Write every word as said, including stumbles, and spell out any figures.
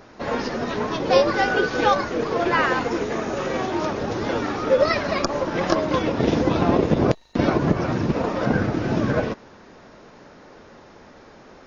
Dipende di cioccolato.